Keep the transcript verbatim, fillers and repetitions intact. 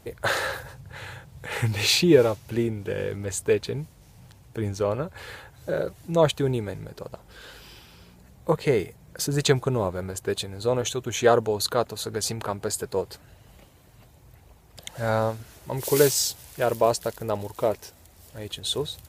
deși era plin de mesteceni prin zonă, nu a știut nimeni metoda. Ok, să zicem că nu avem mesteceni în zonă și totuși iarbă uscată o să găsim cam peste tot. Am cules iarba asta când am urcat aici în sus